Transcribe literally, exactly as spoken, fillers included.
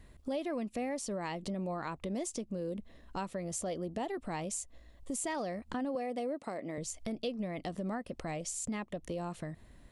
Later, when Ferris arrived in a more optimistic mood, offering a slightly better price, the seller, unaware they were partners and ignorant of the market price, snapped up the offer.